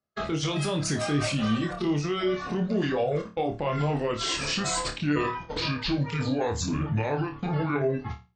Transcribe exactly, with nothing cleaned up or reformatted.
rządzących w tej chwili, którzy próbują opanować wszystkie przyczółki władzy. Nawet próbują